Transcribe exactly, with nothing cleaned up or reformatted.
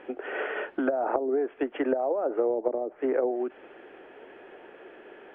لە هەڵوێستێکی لاوازەوە بەڕاستی ئەو